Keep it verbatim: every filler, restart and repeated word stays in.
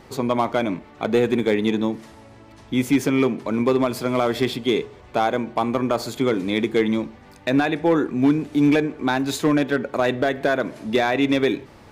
സ്വന്തമാക്കാനും അദ്ദേഹത്തിന് കഴിഞ്ഞിരുന്നു. ഈ സീസണിലും ഒൻപത് മത്സരങ്ങൾ അവശേഷിക്കെ താരം പന്ത്രണ്ട് അസിസ്റ്റുകൾ നേടിക്കഴിഞ്ഞു. എന്നാൽ ഇപ്പോൾ മുൻ England Manchester United right back താരം ഗ്യാരി നെവിൽ